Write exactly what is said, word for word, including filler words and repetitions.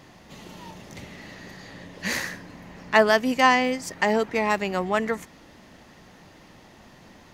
I love you guys. I hope you're having a wonderful